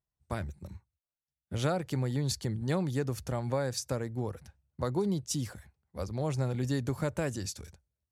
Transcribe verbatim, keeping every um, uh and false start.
памятным. Жарким июньским днем еду в трамвае в старый город. В вагоне тихо. Возможно, на людей духота действует.